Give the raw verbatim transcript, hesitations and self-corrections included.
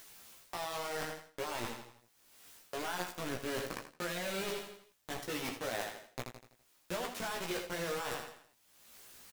our life. The last one is this: pray until you pray. Don't try to get prayer right.